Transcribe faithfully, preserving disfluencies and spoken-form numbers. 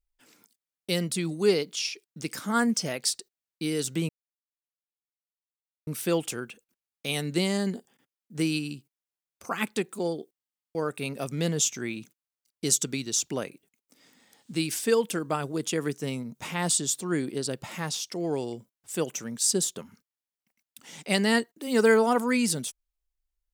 into which the context is being filtered, and then the practical working of ministry is to be displayed. The filter by which everything passes through is a pastoral filtering system. And that, you know, there are a lot of reasons